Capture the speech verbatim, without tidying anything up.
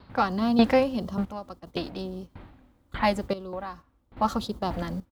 ก่อนหน้านี้ก็เห็นทำตัวปกติดี ใครจะไปรู้ล่ะว่าเขาคิดแบบนั้น